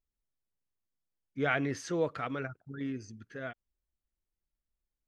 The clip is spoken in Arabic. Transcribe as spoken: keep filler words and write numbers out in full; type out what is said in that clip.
يعني السوق عملها كويس بتاع.